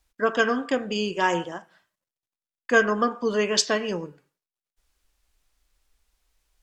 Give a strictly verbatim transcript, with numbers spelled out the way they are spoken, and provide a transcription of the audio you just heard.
Però que no em canviï gaire, que no me'n podré gastar ni un.